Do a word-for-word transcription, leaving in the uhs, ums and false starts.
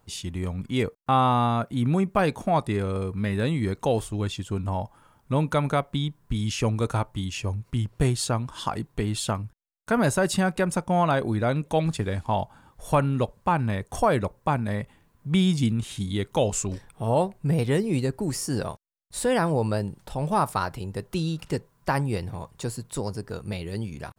是良药啊。伊每摆看到美人鱼的故事的时阵吼，拢感觉比悲伤更较悲伤，比悲伤还悲伤。敢会使请检察官来为咱讲一个吼欢乐版的、快乐版的美人鱼的故事？哦，美人鱼的故事哦。虽然我们童话法庭的第一个单元哦，就是做这个美人鱼啦，